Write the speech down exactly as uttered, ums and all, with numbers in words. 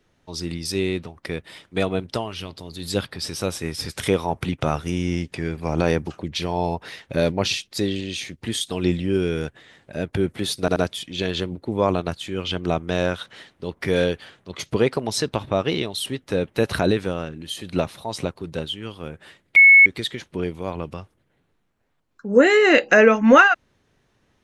Champs-Élysées. Donc, euh, mais en même temps, j'ai entendu dire que c'est ça, c'est c'est très rempli Paris, que voilà, il y a beaucoup de gens. Euh, moi, je, tu sais, je suis plus dans les lieux euh, un peu plus na- natu- J'aime j'aime beaucoup voir la nature, j'aime la mer. Donc, euh, donc je pourrais commencer par Paris et ensuite euh, peut-être aller vers le sud de la France, la Côte d'Azur. Euh, qu'est-ce que je pourrais voir là-bas? Ouais, alors moi,